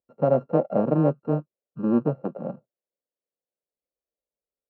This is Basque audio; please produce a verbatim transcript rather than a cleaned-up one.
Tarata aurreneko bideo jokoa.